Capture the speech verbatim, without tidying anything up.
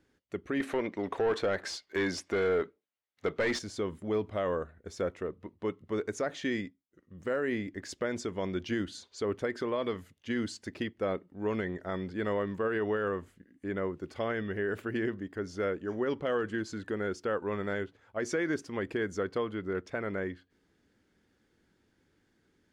the prefrontal cortex is the the basis of willpower, et cetera. But, but but it's actually very expensive on the juice. So it takes a lot of juice to keep that running. And, you know, I'm very aware of, you know, the time here for you because uh, your willpower juice is going to start running out. I say this to my kids. I told you they're ten and eight.